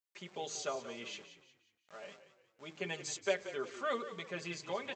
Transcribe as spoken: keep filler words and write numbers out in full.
people's salvation, right? We can inspect their fruit because he's going to